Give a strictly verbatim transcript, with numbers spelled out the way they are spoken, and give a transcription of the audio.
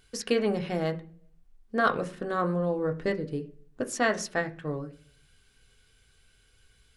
was getting ahead, not with phenomenal rapidity, but satisfactorily.